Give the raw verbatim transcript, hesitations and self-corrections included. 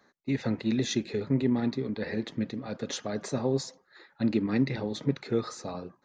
Die evangelische Kirchengemeinde unterhält mit dem Albert-Schweitzer-Haus ein Gemeindehaus mit Kirchsaal.